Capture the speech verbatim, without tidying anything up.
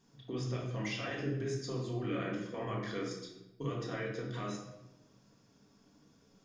Gustav vom Scheitel bis zur Sohle ein frommer Christ, urteilte Pastor.